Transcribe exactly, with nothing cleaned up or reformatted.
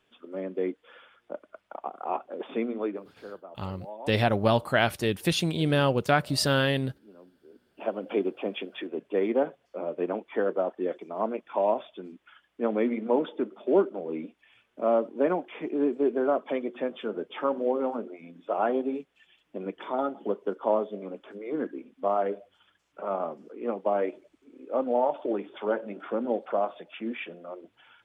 the mandate. Uh, seemingly don't care about the um, law. They had a well-crafted phishing email with DocuSign. You know, haven't paid attention to the data. Uh, they don't care about the economic cost, and you know, maybe most importantly, uh, they don't. They're not paying attention to the turmoil and the anxiety and the conflict they're causing in a community by, um, you know, by unlawfully threatening criminal prosecution on